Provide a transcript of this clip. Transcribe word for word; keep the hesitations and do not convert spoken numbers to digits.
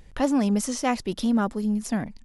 Presently, Missus Saxby came up looking concerned.